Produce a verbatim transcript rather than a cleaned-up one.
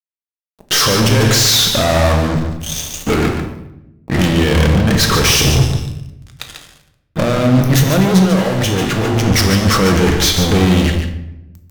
projects. Um, so, yeah, next question. Um, if money wasn't an object, what would your dream project be?